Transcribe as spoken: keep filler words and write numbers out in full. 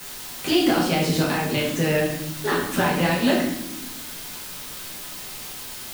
Klinken als jij ze zo uitlegt, uh, nou, vrij duidelijk.